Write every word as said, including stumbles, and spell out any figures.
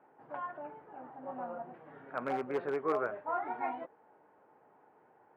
আপনি কি বিয়ে শাদী করবেন?